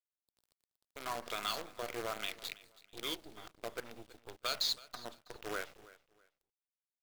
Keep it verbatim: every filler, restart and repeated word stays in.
Una altra nau va arribar a Mèxic i l'última va tenir dificultats amb els portuguesos.